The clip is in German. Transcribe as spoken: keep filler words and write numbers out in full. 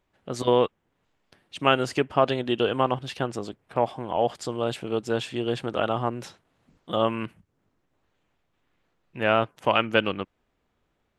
Also, ich meine, es gibt ein paar Dinge, die du immer noch nicht kannst. Also Kochen auch zum Beispiel wird sehr schwierig mit einer Hand. Ähm, ja, vor allem wenn du eine.